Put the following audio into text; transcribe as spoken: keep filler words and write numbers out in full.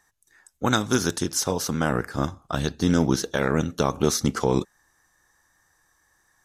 When I visited South America, I had dinner with Aaron, Douglas, Nicole